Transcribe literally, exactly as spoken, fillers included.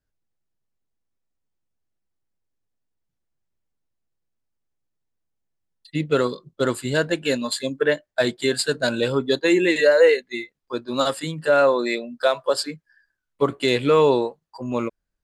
Sí, pero, pero fíjate que no siempre hay que irse tan lejos. Yo te di la idea de, de, pues de una finca o de un campo así, porque es lo, como lo